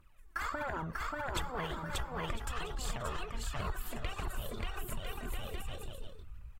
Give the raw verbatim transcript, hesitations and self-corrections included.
Calm, calm, toy, toy, potential, potential.